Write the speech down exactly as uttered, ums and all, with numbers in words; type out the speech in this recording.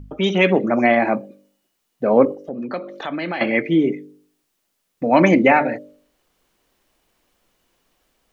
พี่จะให้ผมทำไงอะครับเดี๋ยวผมก็ทำให้ใหม่ไงพี่ผมว่าไม่เห็นยากเลย